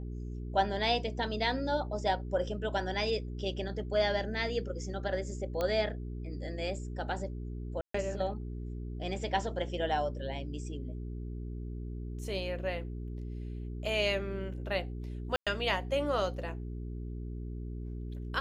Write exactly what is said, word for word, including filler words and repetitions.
cuando nadie te está mirando, o sea, por ejemplo, cuando nadie, que, que no te pueda ver nadie, porque si no perdés ese poder, ¿entendés? Capaz es por eso, en ese caso prefiero la otra, la invisible. Sí, re. Eh, re. Bueno, mira, tengo otra.